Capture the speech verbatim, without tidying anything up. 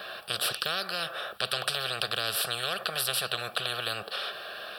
и Чикаго, потом Кливленд играет с Нью-Йорком, здесь, я думаю, Кливленд